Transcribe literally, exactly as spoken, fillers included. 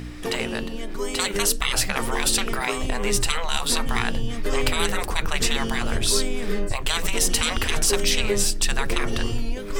David, take this basket of roasted grain and these ten loaves of bread, and carry them quickly to your brothers, and give these ten cuts of cheese to their captain.